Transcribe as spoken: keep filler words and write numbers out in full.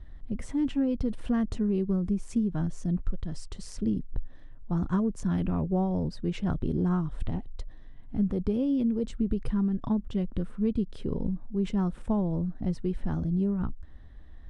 Exaggerated flattery will deceive us and put us to sleep, while outside our walls we shall be laughed at, and the day in which we become an object of ridicule we shall fall as we fell in Europe.